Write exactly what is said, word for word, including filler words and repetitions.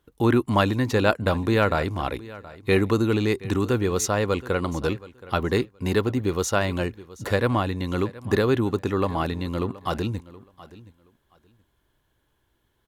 ഒരു മലിനജല ഡംപ്യാർഡായി മാറി. എഴുപതുകളിലെ ദ്രുത വ്യവസായവൽക്കരണം മുതൽ അവിടെ നിരവധി വ്യവസായങ്ങൾ ഖരമാലിന്യങ്ങളും ദ്രവരൂപത്തിലുള്ള മാലിന്യങ്ങളും അതിൽ